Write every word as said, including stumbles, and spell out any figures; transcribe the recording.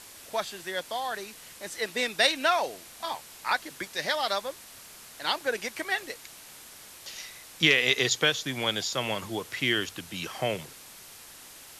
questions their authority, and, and then they know, oh, I can beat the hell out of them, and I'm going to get commended. Yeah, especially when it's someone who appears to be homely.